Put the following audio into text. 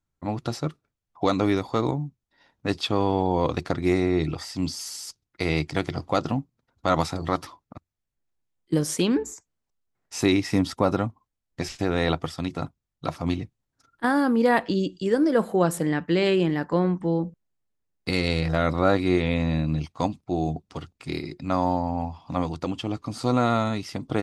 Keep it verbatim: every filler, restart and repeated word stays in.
me gusta hacer, jugando videojuegos. De hecho, descargué los Sims, eh, creo que los cuatro, para pasar el rato. ¿Los Sims? Sí, Sims cuatro, ese de las personitas, la familia. Ah, mira, ¿y, y dónde lo jugás? ¿En la Play, en la compu? Eh, la verdad que en el compu, porque no, no me gustan mucho las consolas y siempre